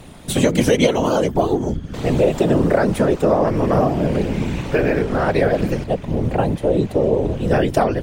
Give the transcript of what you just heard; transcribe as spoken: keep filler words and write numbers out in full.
Eso yo que sería lo más adecuado, en vez de tener un rancho ahí todo abandonado, tener un área verde, como un rancho ahí todo inhabitable.